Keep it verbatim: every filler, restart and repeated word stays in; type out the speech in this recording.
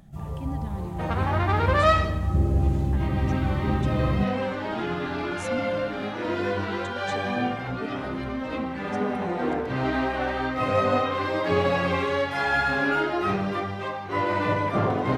In the dining room,